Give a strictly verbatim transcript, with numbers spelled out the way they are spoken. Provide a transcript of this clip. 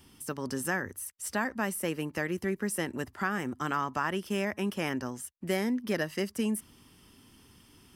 desserts. Start by saving thirty-three percent with Prime on all body care and candles. Then get a fifteen